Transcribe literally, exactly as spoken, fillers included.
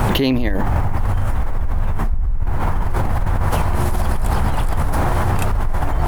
came here.